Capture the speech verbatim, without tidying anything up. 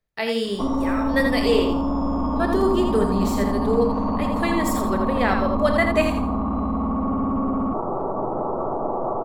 ꯑꯩ ꯌꯥꯝꯅ ꯉꯛꯑꯦ! ꯃꯗꯨꯒꯤ ꯗꯣꯅꯦꯁꯟ ꯑꯗꯨ ꯑꯩꯈꯣꯏꯅ ꯁꯧꯒꯠꯄ ꯌꯥꯕ ꯄꯣꯠ ꯅꯠꯇꯦ꯫